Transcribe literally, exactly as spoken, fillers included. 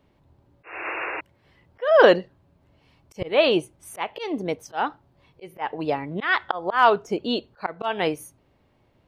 Good. Today's second mitzvah is that we are not allowed to eat karbanos